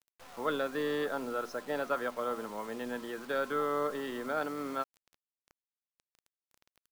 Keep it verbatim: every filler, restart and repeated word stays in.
هو الذي أنزل السكينة في قلوب المؤمنين ليزدادوا إيمانا